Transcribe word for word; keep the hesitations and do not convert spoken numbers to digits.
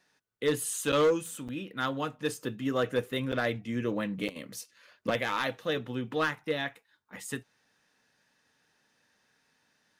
is so sweet, and I want this to be like the thing that I do to win games. Like, I play a blue-black deck, I sit